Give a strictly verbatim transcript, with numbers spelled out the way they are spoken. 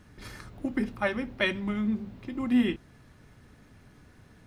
กูปิดไฟไม่เป็นมึงคิดดูดิ